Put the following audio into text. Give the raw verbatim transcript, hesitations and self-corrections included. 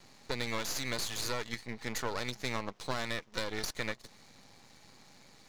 Sending O S C messages out, you can control anything on the planet that is connected